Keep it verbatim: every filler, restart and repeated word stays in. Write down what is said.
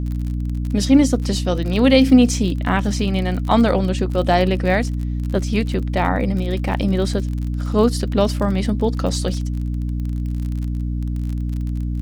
Misschien is dat dus wel de nieuwe definitie, aangezien in een ander onderzoek wel duidelijk werd dat YouTube daar in Amerika inmiddels het grootste platform is om podcasts tot je te...